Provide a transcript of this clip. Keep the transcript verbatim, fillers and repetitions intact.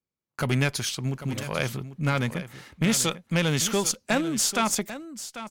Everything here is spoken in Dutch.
kabinet, dus daar moet, moet nog wel even nadenken. Minister Melanie Schultz en staatssecretaris